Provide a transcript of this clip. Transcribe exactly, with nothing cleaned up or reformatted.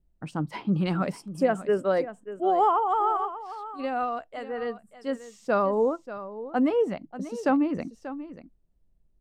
or something, you know, it's just this like, just this like you know, and then it's just so, so amazing. It's just so amazing. It's just so amazing.